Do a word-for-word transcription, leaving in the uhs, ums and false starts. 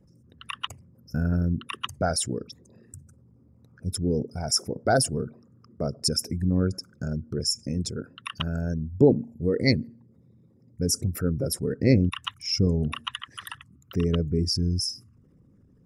and password. It will ask for password, but just ignore it and press enter, and boom, we're in. Let's confirm that we're in. Show databases